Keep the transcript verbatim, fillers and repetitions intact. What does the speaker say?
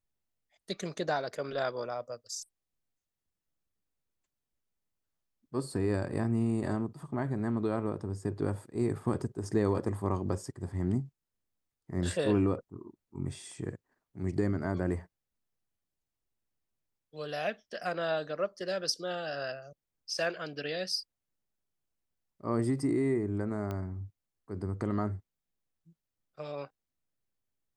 احتكم كده على كام لعبة والعبها بس. بص، هي يعني انا متفق معاك ان هي مضيعة للوقت، بس هي بتبقى في ايه، في وقت التسلية ووقت الفراغ بس كده، فاهمني؟ يعني مش طول الوقت، ومش ومش دايما قاعد عليها. ولعبت انا جربت لعبة اسمها سان اندرياس. اه، جي تي ايه اللي انا كنت بتكلم عنها. اه